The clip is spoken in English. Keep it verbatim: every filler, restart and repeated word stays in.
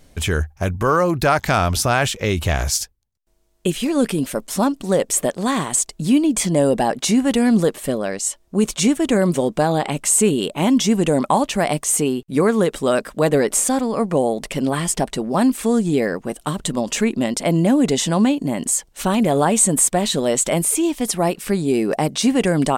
at burrow.com slash ACAST. If you're looking for plump lips that last, you need to know about Juvederm lip fillers. With Juvederm Volbella X C and Juvederm Ultra X C, your lip look, whether it's subtle or bold, can last up to one full year with optimal treatment and no additional maintenance. Find a licensed specialist and see if it's right for you at juvederm.com